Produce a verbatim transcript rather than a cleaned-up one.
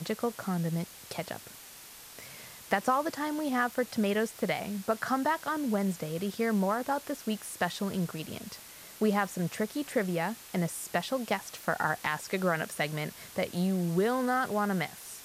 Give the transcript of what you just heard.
magical condiment, ketchup. That's all the time we have for tomatoes today, but come back on Wednesday to hear more about this week's special ingredient. We have some tricky trivia and a special guest for our Ask a Grown-Up segment that you will not want to miss.